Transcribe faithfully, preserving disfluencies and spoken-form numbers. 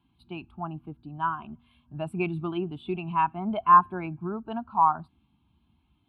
State twenty fifty-nine. Investigators believe the shooting happened after a group in a car